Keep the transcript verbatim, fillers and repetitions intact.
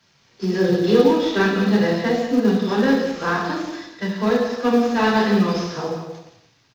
Diese Regierung stand unter der festen Kontrolle des Rates der Volkskommissare in Moskau.